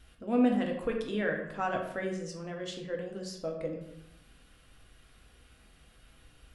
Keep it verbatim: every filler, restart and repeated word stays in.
The woman had a quick ear and caught up phrases whenever she heard English spoken.